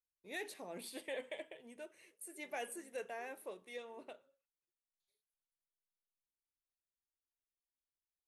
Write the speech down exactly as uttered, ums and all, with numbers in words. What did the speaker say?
越尝试，你都自己把自己的答案否定了。